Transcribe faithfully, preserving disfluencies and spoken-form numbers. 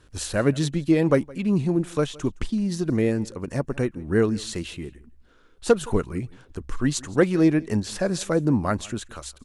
The savages began by eating human flesh to appease the demands of an appetite rarely satiated. Subsequently, the priest regulated and satisfied the monstrous custom.